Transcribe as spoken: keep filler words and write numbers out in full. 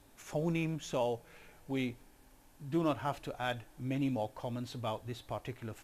phoneme, so we do not have to add many more comments about this particular